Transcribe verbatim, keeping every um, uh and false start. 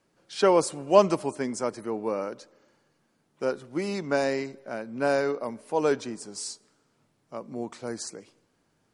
Show us wonderful things out of your word, that we may uh, know and follow Jesus uh, more closely.